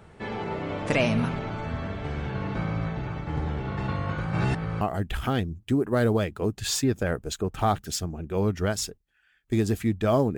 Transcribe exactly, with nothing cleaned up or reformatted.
Trema. Our time, do it right away. Go to see a therapist. Go talk to someone. Go address it. Because if you don't,